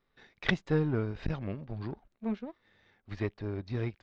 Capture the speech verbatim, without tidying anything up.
Christelle euh, Fermont, bonjour. Bonjour. Vous êtes euh, directrice